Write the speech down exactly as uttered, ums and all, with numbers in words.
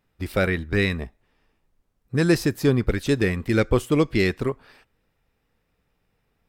di fare il bene. Nelle sezioni precedenti l'Apostolo Pietro